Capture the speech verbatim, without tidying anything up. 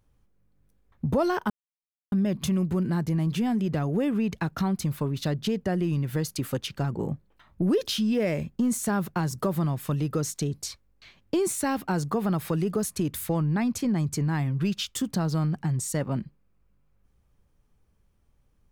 Bola Ahmed Tinubu na the Nigerian leader wey read accounting for Richard J. Daley University for Chicago. Which year he serve as governor for Lagos State? He served as governor for Lagos State for nineteen ninety-nine reach two thousand seven.